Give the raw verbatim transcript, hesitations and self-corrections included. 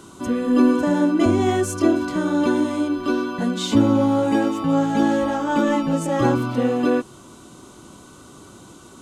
Through the mist of time, unsure of what I was after.